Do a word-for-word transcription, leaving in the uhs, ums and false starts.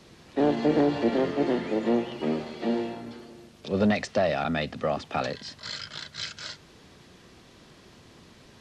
Well, the next day I made the brass pallets.